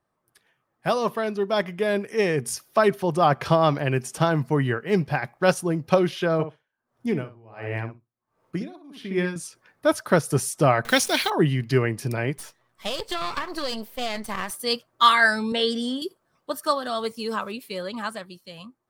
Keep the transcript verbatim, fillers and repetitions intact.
Hello, friends. We're back again. It's Fightful dot com, and it's time for your Impact Wrestling post show. You know who I am, but you know who she is? That's Cresta Starr. Cresta, how are you doing tonight? Hey, Joel. I'm doing fantastic. Our matey. What's going on with you? How are you feeling? How's everything?